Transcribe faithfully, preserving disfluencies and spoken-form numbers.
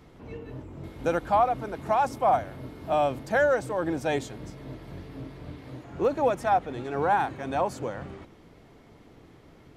that are caught up in the crossfire of terrorist organizations. Look at what's happening in Iraq and elsewhere.